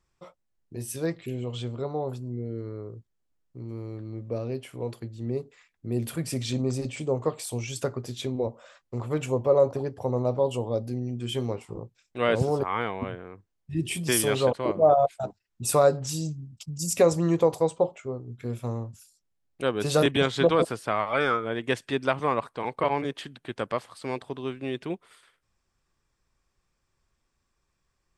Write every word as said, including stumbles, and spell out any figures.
Mais c'est vrai que genre, j'ai vraiment envie de me, me, me barrer, tu vois, entre guillemets. Mais le truc, c'est que j'ai mes études encore qui sont juste à côté de chez moi. Donc en fait, je vois pas l'intérêt de prendre un appart genre à deux minutes de chez moi, tu vois. Ouais, ça Vraiment, sert à rien, ouais. les études, ils T'es sont bien chez genre toi. à, ils sont à dix dix quinze minutes en transport, tu vois. Donc, euh, enfin, Ouais, bah, tu sais, si t'es bien chez toi, j'arrive- ça sert à rien d'aller gaspiller de l'argent alors que t'es encore en études, que t'as pas forcément trop de revenus et tout.